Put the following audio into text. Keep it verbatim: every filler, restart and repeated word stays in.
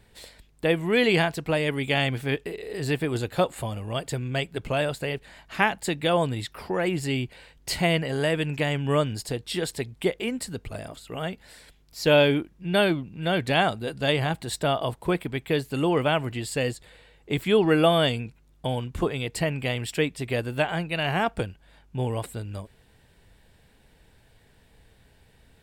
They've really had to play every game if it, as if it was a cup final, right, to make the playoffs. They've had to go on these crazy ten, eleven game runs to just to get into the playoffs, right? So no no doubt that they have to start off quicker, because the law of averages says if you're relying on putting a ten game streak together, that ain't going to happen more often than not.